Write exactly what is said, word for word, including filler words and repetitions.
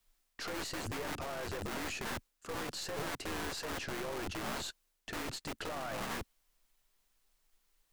traces the empire's evolution from its seventeenth century origins to its decline.